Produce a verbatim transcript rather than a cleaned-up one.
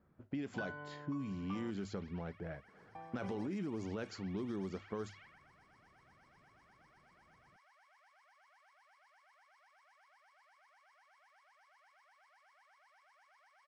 beat it for like two years or something like that. And I believe it was Lex Luger was the first.